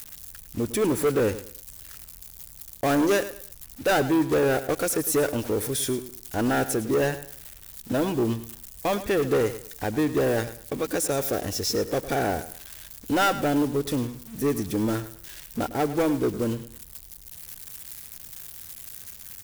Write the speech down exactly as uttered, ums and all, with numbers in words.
no tu no for there onye da bibia okasetia nkrofosu anata bia na mbom onpe de abibia ya obakasa afa enhyehyɛ papa na aba no botum de djuma na agbon bebon